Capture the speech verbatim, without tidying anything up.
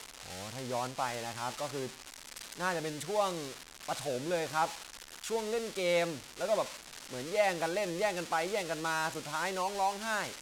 อ๋อถ้าย้อนไปนะครับก็คือน่าจะเป็นช่วงปฐมเลยครับช่วงเล่นเกมแล้วก็แบบเหมือนแย่งกันเล่นแย่งกันไปแย่งกันมาสุดท้ายน้องร้องไห้